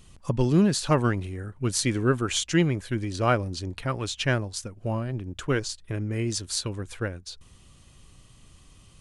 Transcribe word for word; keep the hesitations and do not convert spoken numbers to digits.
A balloonist hovering here would see the river streaming through these islands in countless channels that wind and twist in a maze of silver threads.